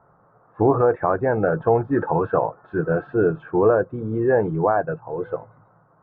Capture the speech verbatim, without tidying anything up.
符合条件的中继投手指的是除了第一任以外的投手。